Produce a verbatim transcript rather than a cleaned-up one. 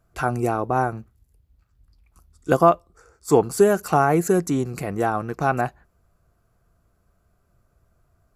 ทางยาวบ้างแล้วก็สวมเสื้อคล้ายเสื้อจีนแขนยาวนึกภาพนะ